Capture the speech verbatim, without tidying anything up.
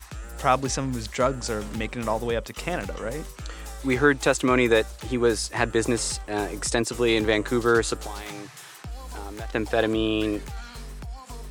probably some of his drugs are making it all the way up to Canada, right? We heard testimony that he was had business uh, extensively in Vancouver, supplying uh, methamphetamine,